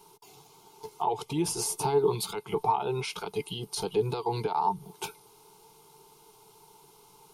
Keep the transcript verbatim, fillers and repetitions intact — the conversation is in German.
Auch dies ist Teil unserer globalen Strategie zur Linderung der Armut.